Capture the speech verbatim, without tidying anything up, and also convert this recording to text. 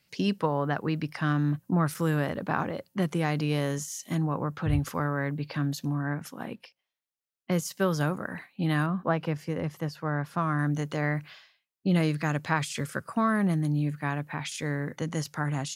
people that we become more fluid about it, that the ideas and what we're putting forward becomes more of like, it spills over, you know? Like if if this were a farm that they're, you know, you've got a pasture for corn and then you've got a pasture that this part has